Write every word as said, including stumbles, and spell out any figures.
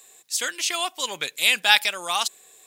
starting to show up a little bit. And back at a roster